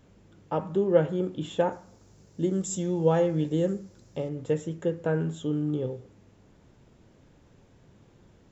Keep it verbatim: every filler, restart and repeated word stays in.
Abdul Rahim Ishak Lim Siew Wai William and Jessica Tan Soon Neo